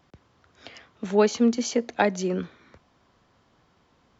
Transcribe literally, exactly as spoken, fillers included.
восемьдесят один